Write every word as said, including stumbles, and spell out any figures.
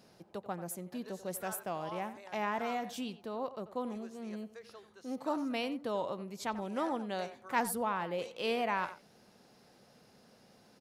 quando ha sentito questa storia e ha reagito con un, un, un commento, diciamo, non casuale, era